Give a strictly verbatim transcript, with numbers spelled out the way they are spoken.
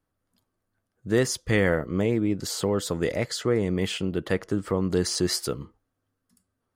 This pair may be the source of the X-ray emission detected from this system.